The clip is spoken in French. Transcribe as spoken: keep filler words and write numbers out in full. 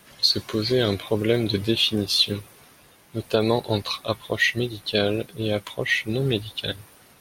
Se posait un problème de définition, notamment entre approche médicale et approche non médicale.